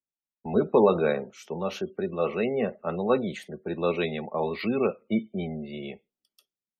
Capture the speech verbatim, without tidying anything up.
Мы полагаем, что наши предложения аналогичны предложениям Алжира и Индии.